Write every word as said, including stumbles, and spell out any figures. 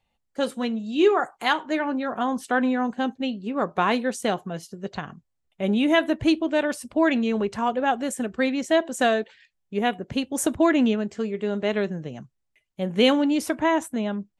Because when you are out there on your own, starting your own company, you are by yourself most of the time. And you have the people that are supporting you. And we talked about this in a previous episode. You have the people supporting you until you're doing better than them. And then when you surpass them,